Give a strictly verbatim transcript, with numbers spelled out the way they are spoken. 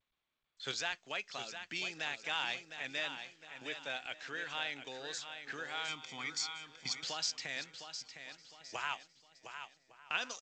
So Zach Whitecloud so Zach being Whitecloud, that guy, being that and then guy, with and a, a career high in goals, career high in points, he's plus ten. Wow, wow, wow. I'm